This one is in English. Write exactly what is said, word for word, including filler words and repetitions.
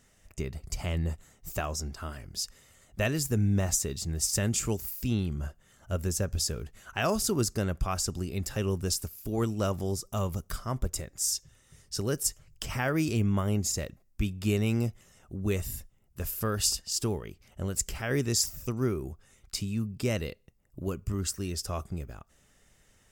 ten thousand times. That is the message and the central theme of this episode. I also was going to possibly entitle this the four levels of competence. So let's carry a mindset beginning with the first story, and let's carry this through till you get it, what Bruce Lee is talking about.